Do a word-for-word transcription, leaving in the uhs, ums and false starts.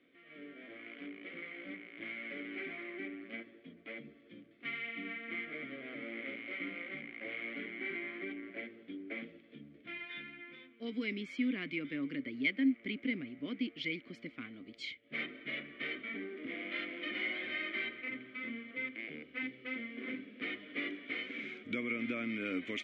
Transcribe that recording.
Ovu emisiju Radio Beograda jedan priprema i vodi Željko Stefanović. Dobar dan, poštovani